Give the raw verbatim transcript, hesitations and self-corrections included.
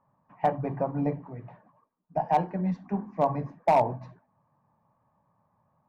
had become liquid. The alchemist took from his pouch